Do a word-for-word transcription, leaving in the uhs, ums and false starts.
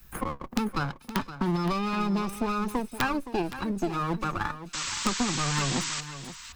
なんか、あの、恋愛で幸せさんっていう感じの歌はほとんどないです。